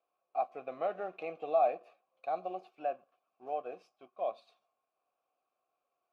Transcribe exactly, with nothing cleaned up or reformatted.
After the murder came to light, Candless fled Rhodes to Kos.